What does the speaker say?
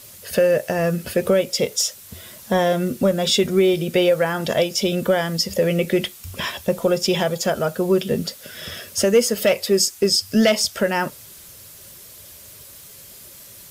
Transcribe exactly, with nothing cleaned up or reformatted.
for um, for great tits, um, when they should really be around eighteen grams if they're in a good quality habitat like a woodland. So this effect was is less pronounced.